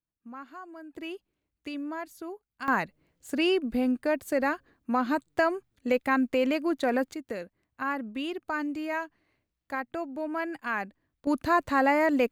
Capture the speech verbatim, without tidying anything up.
ᱢᱟᱦᱟᱢᱚᱱᱛᱨᱤ ᱛᱤᱢᱢᱟᱨᱚᱥᱩ ᱟᱨ ᱥᱨᱤ ᱵᱷᱮᱝᱠᱴᱮᱥᱣᱚᱨᱟ ᱢᱟᱦᱟᱛᱛᱚᱢ ᱞᱮᱠᱟᱱ ᱛᱮᱞᱮᱜᱩ ᱪᱚᱞᱚᱛᱪᱤᱛᱟᱹᱨ ᱟᱨ ᱵᱤᱨ ᱯᱟᱱᱰᱤᱭᱟ ᱠᱟᱴᱴᱟᱵᱳᱢᱢᱚᱱ ᱟᱨ ᱯᱩᱵᱷᱟ ᱛᱷᱟᱞᱟᱭᱟᱨ